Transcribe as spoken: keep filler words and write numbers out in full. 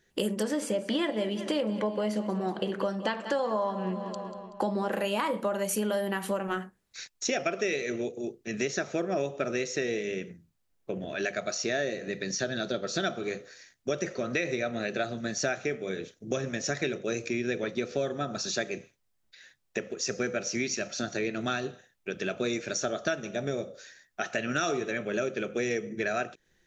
Entonces se pierde, ¿viste? Un poco eso, como el contacto mm, como real, por decirlo de una forma. Sí, aparte, eh, vo- vo- de esa forma vos perdés eh, como la capacidad de, de pensar en la otra persona, porque vos te escondés, digamos, detrás de un mensaje, pues vos el mensaje lo podés escribir de cualquier forma, más allá que te pu- se puede percibir si la persona está bien o mal, pero te la puede disfrazar bastante. En cambio, hasta en un audio también, porque el audio te lo puede grabar